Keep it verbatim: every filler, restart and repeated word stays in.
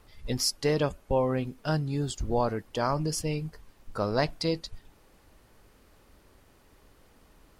Instead of pouring unused water down the sink, collect it